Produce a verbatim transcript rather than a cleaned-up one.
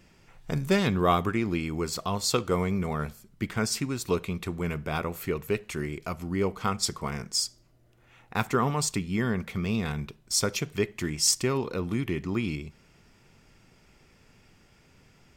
And then Robert E. Lee was also going north because he was looking to win a battlefield victory of real consequence. After almost a year in command, such a victory still eluded Lee.